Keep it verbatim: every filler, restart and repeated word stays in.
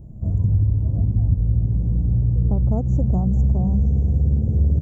пока цыганская